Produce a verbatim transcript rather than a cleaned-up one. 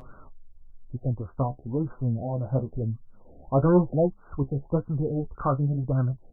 He sent his thoughts racing on ahead of him. Are those lights which are certainly ain't causing any damage?